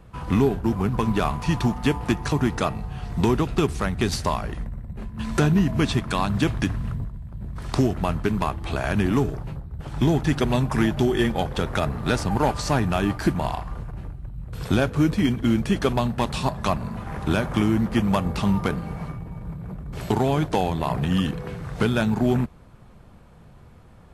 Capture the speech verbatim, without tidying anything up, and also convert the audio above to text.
โลกดูเหมือนบางอย่างที่ถูกเย็บติดเข้าด้วยกันโดยดร.แฟรงเกนสไตน์แต่นี่ไม่ใช่การเย็บติดพวกมันเป็นบาดแผลในโลกโลกที่กำลังกรีดตัวเองออกจากกันและสำรอกไส้ในขึ้นมาและพื้นที่อื่นๆที่กำลังปะทะกันและกลืนกินมันทั้งเป็นร้อยต่อเหล่านี้เป็นแหล่งรวม